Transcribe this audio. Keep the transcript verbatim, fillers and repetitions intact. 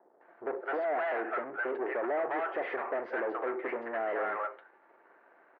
The Clare Open, it was the largest shopping centre located in the island.